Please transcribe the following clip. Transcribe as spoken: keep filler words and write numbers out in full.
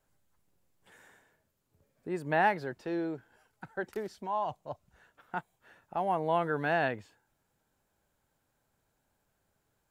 These mags are too are too small. I want longer mags.